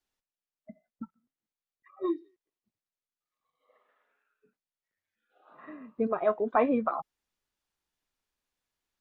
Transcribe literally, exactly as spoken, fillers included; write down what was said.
Nhưng mà em cũng phải hy vọng